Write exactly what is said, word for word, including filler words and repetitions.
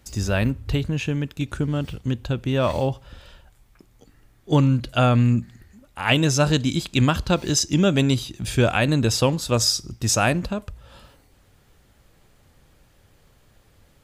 Designtechnische mitgekümmert, mit Tabea auch. Und ähm, eine Sache, die ich gemacht habe, ist immer, wenn ich für einen der Songs was designt habe,